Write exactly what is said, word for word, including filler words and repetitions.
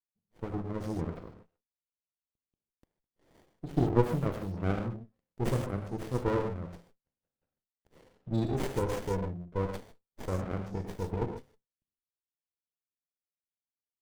for the real work. Ich berufe auf den Namen des am Anfang verborgen hat. Wie ist das, wenn Gott sein Antlitz verbirgt?